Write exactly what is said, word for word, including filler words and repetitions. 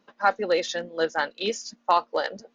population lives on East Falkland,